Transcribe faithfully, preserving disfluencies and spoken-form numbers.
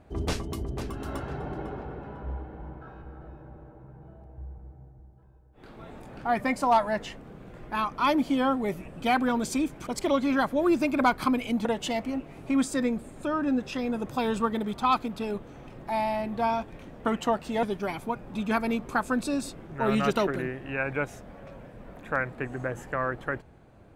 All right, thanks a lot, Rich. Now, I'm here with Gabriel Nassif. Let's get a look at your draft. What were you thinking about coming into the champion? He was sitting third in the chain of the players we're going to be talking to, and uh, Pro Tour key of the draft. What did you have any preferences, no, or are you just open? Really. Yeah, just try and pick the best card. Try to